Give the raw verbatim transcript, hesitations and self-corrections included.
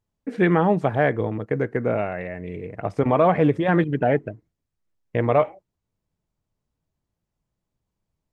يفرق معاهم في حاجة؟ هم كده كده يعني، أصل المراوح اللي فيها مش بتاعتها. هي مراوح.